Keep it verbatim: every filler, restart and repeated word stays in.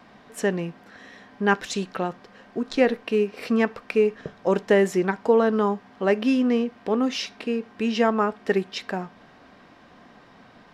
ceny. Například utěrky, chňapky, ortézy na koleno, legíny, ponožky, pyžama, trička.